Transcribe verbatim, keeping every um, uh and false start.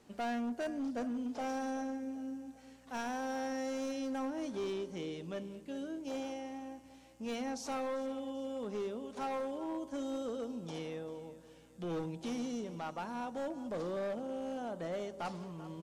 Tàn tinh tình ta, ai nói gì thì mình cứ nghe, nghe sâu hiểu thấu thương nhiều. Buồn chi mà ba bốn bữa để tâm